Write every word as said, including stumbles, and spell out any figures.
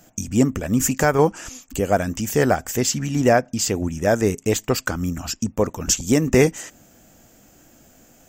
y bien planificado que garantice la accesibilidad y seguridad de estos caminos y, por consiguiente,